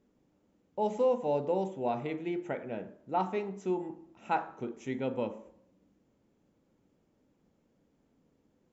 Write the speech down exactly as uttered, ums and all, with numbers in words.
also for those who are heavily pregnant laughing too hard could trigger birth